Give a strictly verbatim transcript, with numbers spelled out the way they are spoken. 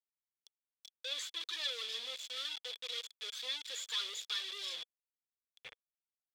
Esto creó una emoción de que la explosión se estaba expandiendo.